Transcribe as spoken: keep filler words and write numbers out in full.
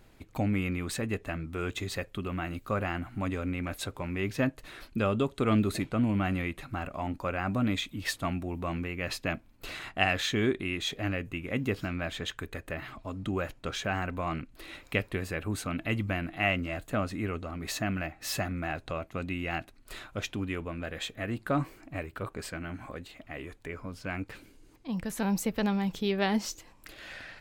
Comenius Egyetem bölcsészettudományi karán magyar-német szakon végzett, de a doktoranduszi tanulmányait már Ankarában és Isztambulban végezte. Első és eleddig egyetlen verses kötete a Duett a sárban. kétezer-huszonegyben elnyerte az Irodalmi Szemle Szemmel tartva díját. A stúdióban Veres Erika. Erika, köszönöm, hogy eljöttél hozzánk. Én köszönöm szépen a meghívást.